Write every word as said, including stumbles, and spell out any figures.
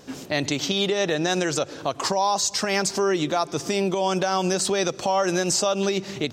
and to heat it. And then there's a, a cross transfer. You got the thing going down this way, the part, and then suddenly it